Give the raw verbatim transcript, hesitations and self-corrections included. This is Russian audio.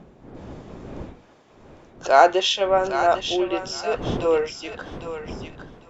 Кадышева, на улице дождик.